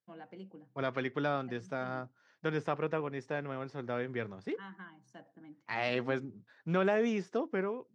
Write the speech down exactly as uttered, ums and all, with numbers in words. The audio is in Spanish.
O la película. O la película donde está, donde está protagonista de nuevo el Soldado de Invierno, ¿sí? Ajá, exactamente. Ay, pues no la he visto, pero